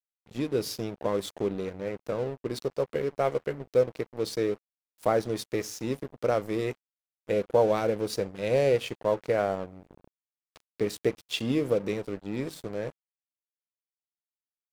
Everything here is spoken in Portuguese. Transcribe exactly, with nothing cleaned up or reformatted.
assim qual escolher, né? Então, por isso que eu estava perguntando o que, que você faz no específico para ver é, qual área você mexe, qual que é a perspectiva dentro disso, né?